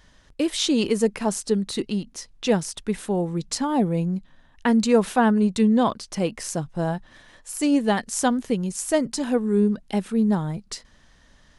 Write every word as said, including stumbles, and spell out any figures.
If she is accustomed to eat just before retiring, and your family do not take supper, see that something is sent to her room every night.